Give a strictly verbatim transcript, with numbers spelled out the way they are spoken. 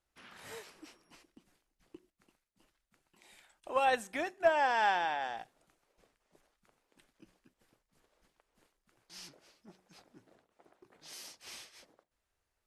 What's good, man?